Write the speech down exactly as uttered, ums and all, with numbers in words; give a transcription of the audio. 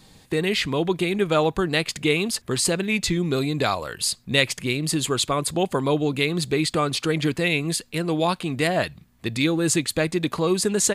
Finnish mobile game developer Next Games for seventy-two million dollars. Next Games is responsible for mobile games based on Stranger Things and The Walking Dead. The deal is expected to close in the second